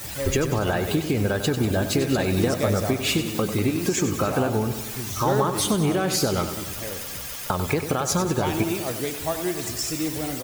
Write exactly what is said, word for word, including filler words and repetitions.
म्हज्या भलायकी केंद्राच्या बिलाचेर लायिल्ल्या अनपेक्षीत अतिरिक्त शुल्काक लागून हांव मातसो निराश जालां. सामकें त्रासांत घालपी.